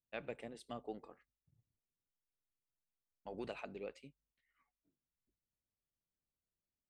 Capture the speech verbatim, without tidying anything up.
لعبه كان اسمها كونكر، موجوده لحد دلوقتي.